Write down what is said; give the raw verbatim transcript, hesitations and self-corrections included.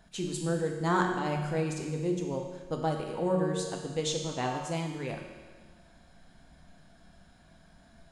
She was murdered not by a crazed individual, but by the orders of the Bishop of Alexandria.